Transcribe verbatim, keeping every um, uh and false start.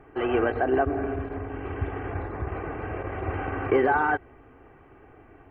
अलैहि वसल्लम इज़ा